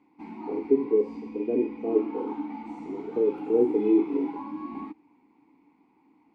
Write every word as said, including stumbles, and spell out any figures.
So I think that to prevent cycles and encourage greater movement